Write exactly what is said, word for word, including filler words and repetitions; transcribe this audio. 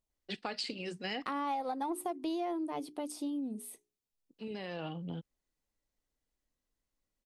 De patins, né? Ah, ela não sabia andar de patins. Não, não.